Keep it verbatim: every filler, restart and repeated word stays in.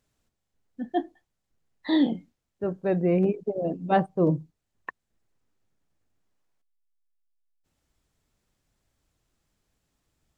Súper viejísimo. Vas tú.